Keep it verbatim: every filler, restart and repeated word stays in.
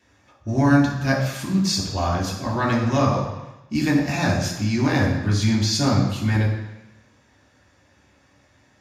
warned that food supplies are running low, even as the U N resumes some humanitarian